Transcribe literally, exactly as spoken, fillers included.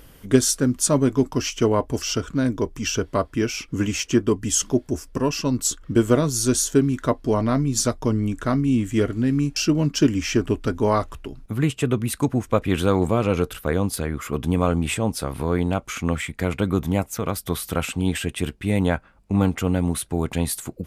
gestem całego Kościoła powszechnego, pisze papież w liście do biskupów, prosząc, by wraz ze swymi kapłanami, zakonnikami i wiernymi przyłączyli się do tego aktu. W liście do biskupów papież zauważa, że trwająca już od niemal miesiąca wojna przynosi każdego dnia coraz to straszniejsze cierpienia umęczonemu społeczeństwu